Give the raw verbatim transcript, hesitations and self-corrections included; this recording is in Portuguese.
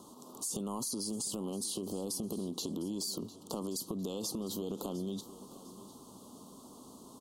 Se nossos instrumentos tivessem permitido isso, talvez pudéssemos ver o caminho de